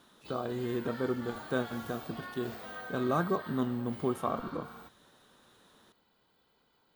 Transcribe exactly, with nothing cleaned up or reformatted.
Dai, è davvero divertente anche perché al lago non, non puoi farlo.